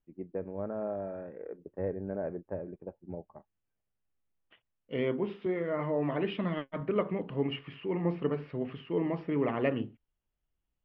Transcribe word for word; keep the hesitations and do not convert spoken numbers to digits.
جدا، وانا بيتهيألي ان انا قابلتها قبل كده في الموقع. آه، بص، آه، هو معلش انا هعدل لك نقطه. هو مش في السوق المصري بس، هو في السوق المصري والعالمي.